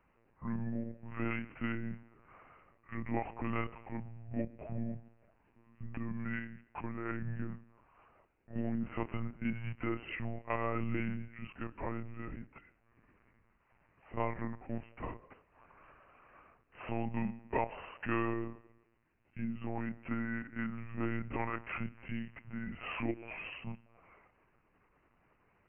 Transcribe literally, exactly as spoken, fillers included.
Le mot vérité, je dois reconnaître beaucoup de mes collègues ont une certaine hésitation à aller jusqu'à parler de vérité. Ça, je le constate. Sans doute parce que ils ont été élevés dans la critique des sources